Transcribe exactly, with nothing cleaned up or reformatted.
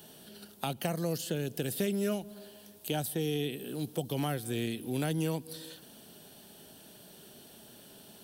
a Carlos Treceño, que hace un poco más de un año